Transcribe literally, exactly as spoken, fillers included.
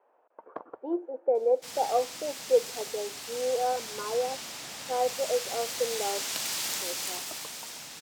Dies ist der letzte Aufruf für Passagier Meyers, teilte es aus dem Lautsprecher.